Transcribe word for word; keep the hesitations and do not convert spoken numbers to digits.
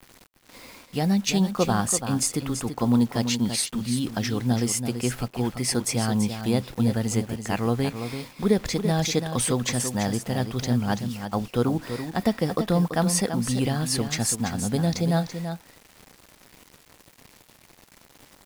Jana Čeňková z Institutu komunikačních studií a žurnalistiky Fakulty sociálních věd Univerzity Karlovy bude přednášet o současné literatuře mladých autorů a také o tom, kam se ubírá současná novinařina